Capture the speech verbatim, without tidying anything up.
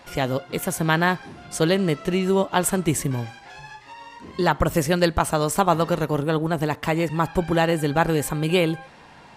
Esta semana, solemne triduo al Santísimo. La procesión del pasado sábado, que recorrió algunas de las calles más populares del barrio de San Miguel,